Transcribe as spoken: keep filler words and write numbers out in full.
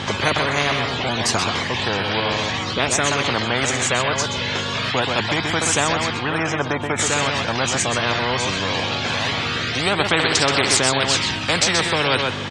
The pepper ham on top. Okay, well, that sounds like an amazing sandwich, but a Bigfoot sandwich really isn't a Bigfoot sandwich unless it's on an Amoroso's roll. Do you have a favorite tailgate sandwich? Enter your photo at